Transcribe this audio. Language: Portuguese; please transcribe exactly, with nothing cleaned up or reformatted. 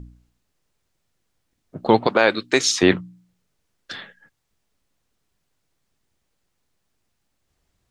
O Crocodile é do terceiro.